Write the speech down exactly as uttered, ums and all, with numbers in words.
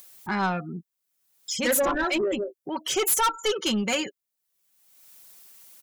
Um, kids stop thinking. Well, kids stop thinking. They